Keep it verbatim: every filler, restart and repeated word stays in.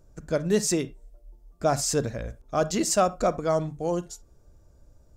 करने से कासिर है। हाजी साहब का पैगाम पहुंच